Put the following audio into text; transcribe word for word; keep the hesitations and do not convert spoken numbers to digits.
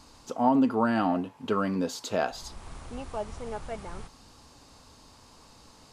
on the ground during this test. Can you fly this thing upside down?